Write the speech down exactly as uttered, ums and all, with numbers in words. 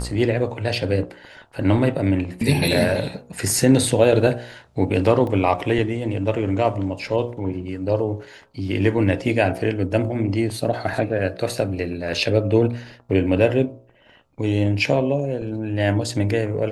بس دي لعيبه كلها شباب، فان هم يبقى من في دي حقيقة. ال- في السن الصغير ده، وبيقدروا بالعقليه دي يعني يقدروا يرجعوا بالماتشات ويقدروا يقلبوا النتيجه على الفريق اللي قدامهم. دي صراحه حاجه تحسب للشباب دول وللمدرب. وان شاء الله الموسم الجاي